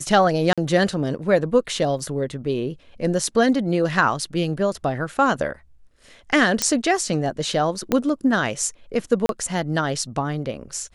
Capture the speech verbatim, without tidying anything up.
telling a young gentleman where the bookshelves were to be in the splendid new house being built by her father, and suggesting that the shelves would look nice if the books had nice bindings.